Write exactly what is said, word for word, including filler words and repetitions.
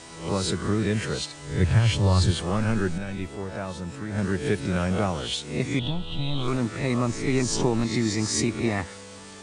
plus accrued interest. The cash loss is one hundred ninety-four thousand three hundred fifty-nine dollars. If you don't plan on and pay monthly installment using C P F,